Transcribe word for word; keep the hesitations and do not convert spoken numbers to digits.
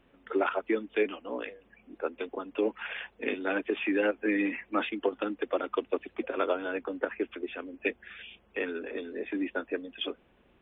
relajación cero, ¿no? En, en tanto en cuanto eh, la necesidad de, más importante para cortocircuitar la cadena de contagios precisamente el, el, ese distanciamiento social.